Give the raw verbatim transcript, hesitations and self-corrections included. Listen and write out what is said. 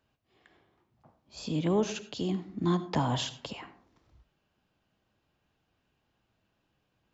сережки наташки